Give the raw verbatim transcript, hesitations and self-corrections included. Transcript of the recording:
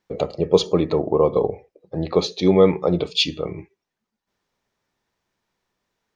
tak niepospolitą urodą, ani kostiumem, ani dowcipem.